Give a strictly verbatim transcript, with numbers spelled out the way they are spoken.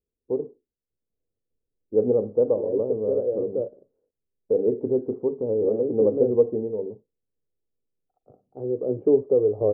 فورت يا ابني انا متابع يعني والله، انت بتلعب يعني ما انت يعني اكتب هيكتور فورت هيقول يعني لك ان انت مركزه ماشي. باك يمين والله. هنبقى نشوف طب الحوار